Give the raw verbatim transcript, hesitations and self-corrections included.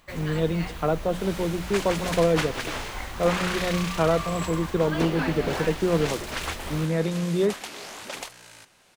Engineering ছাড়া তো আসলে প্রযুক্তির কল্পনা করাই যাবে না, কারণ ইঞ্জিনিয়ারিং ছাড়া তোমার প্রযুক্তির অগ্রগতি যেটা সেটা কীভাবে হবে? ইঞ্জিনিয়ারিং দিয়ে